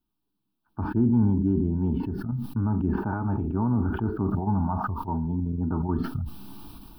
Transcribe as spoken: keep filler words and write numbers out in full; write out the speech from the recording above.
В последние недели и месяцы многие страны региона захлестывают волны массовых волнений и недовольства.